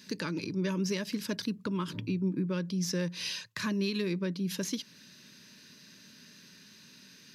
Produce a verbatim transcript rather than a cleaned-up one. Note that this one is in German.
gegangen eben. Wir haben sehr viel Vertrieb gemacht eben über diese Kanäle, über die Versicherung.